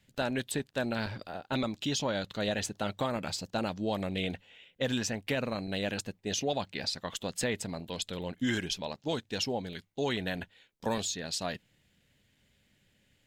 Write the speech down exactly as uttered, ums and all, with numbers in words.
Nyt sitten M M-kisoja, jotka järjestetään Kanadassa tänä vuonna, niin edellisen kerran ne järjestettiin Slovakiassa kaksituhattaseitsemäntoista, jolloin Yhdysvallat voitti ja Suomi oli toinen. Pronssia sai